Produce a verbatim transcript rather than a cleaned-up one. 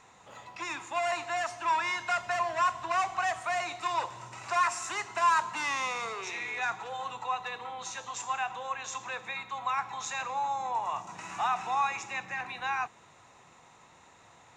que foi destruída pelo atual prefeito da cidade. De acordo com a denúncia dos moradores, o prefeito Marcos Heron, após determinado